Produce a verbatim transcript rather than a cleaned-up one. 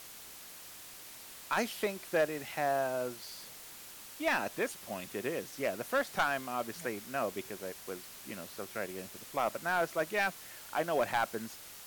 I think that it has... Yeah, at this point it is. Yeah, the first time, obviously, no, because I was, you know, still trying to get into the plot. But now it's like, yeah, I know what happens.